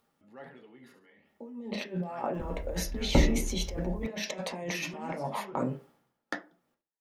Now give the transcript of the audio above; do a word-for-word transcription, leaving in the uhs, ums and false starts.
Unmittelbar nordöstlich schließt sich der Brüderstadtteil Schwadorf an.